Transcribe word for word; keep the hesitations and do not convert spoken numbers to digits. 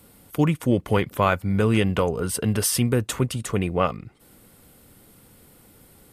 forty-four point five million dollars in December twenty twenty-one.